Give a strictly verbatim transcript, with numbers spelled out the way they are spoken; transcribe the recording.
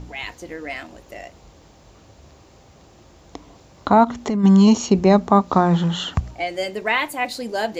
wrapped it around with it. Как ты мне себя покажешь? And then the rats actually loved it.